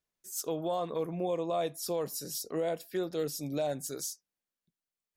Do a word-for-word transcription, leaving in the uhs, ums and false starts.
of one or more light sources, red filters and lenses.